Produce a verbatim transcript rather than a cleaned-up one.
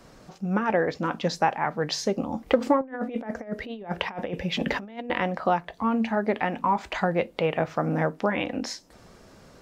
matters, not just that average signal. To perform neurofeedback therapy, you have to have a patient come in and collect on-target and off-target data from their brains.